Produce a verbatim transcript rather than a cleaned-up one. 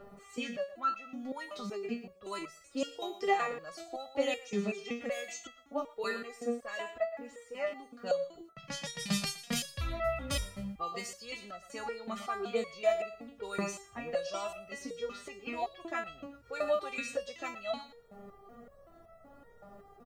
parecida com a de muitos agricultores que encontraram nas cooperativas de crédito o apoio necessário para crescer no campo. Valdecir nasceu em uma família de agricultores. Ainda jovem, decidiu seguir outro caminho. Foi motorista de caminhão.